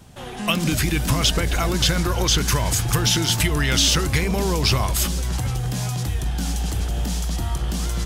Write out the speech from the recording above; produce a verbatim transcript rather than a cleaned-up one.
Undefeated prospect Alexander Osetrov versus furious Sergey Morozov.